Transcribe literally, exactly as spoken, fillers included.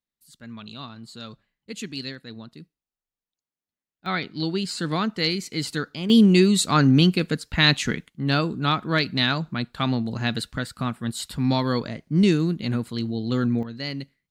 to spend money on, so it should be there if they want to. All right, Luis Cervantes, is there any news on Minkah Fitzpatrick? No, not right now. Mike Tomlin will have his press conference tomorrow at noon, and hopefully we'll learn more then.